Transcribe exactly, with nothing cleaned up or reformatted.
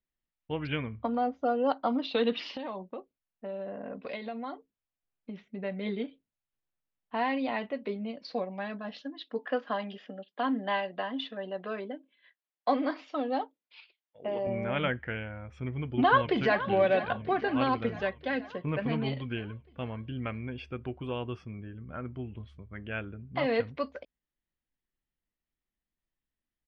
Tabii canım. Ondan sonra ama şöyle bir şey oldu. Ee, bu eleman, ismi de Melih, her yerde beni sormaya başlamış. Bu kız hangi sınıftan, nereden, şöyle böyle. Ondan sonra Allah'ım ne ee, alaka ya? Sınıfını ne bulup ne yapacak yapacak bu diyelim arada? Bu yani. arada ne Harbiden. yapacak gerçekten? Sınıfını Hani buldu diyelim. Tamam bilmem ne işte dokuz A'dasın diyelim. Yani buldun sınıfını geldin. Ne evet, yapacaksın? bu